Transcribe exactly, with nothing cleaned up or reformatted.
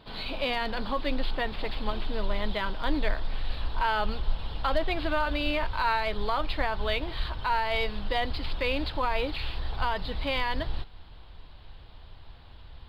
and I'm hoping to spend six months in the land down under. Um, other things about me, I love traveling. I've been to Spain twice, uh, Japan,